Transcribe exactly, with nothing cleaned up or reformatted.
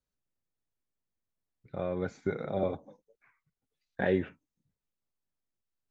اه بس اه. ايوه.